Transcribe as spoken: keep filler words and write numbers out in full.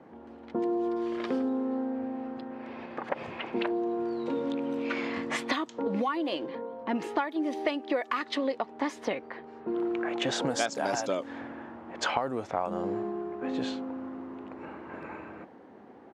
Stop whining. I'm starting to think you're actually autistic. I just miss That's Dad. Messed up. It's hard without him. I just...